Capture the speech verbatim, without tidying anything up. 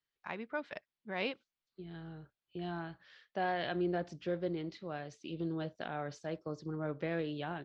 ibuprofen, right? Yeah. Yeah. That I mean, that's driven into us even with our cycles when we're very young.